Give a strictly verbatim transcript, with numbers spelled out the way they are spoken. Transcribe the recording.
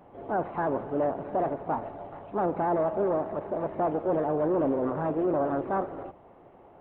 وأصحابه من السلف الصالح. الله تعالى يقول والسابقون الأولون من المهاجرين والأنصار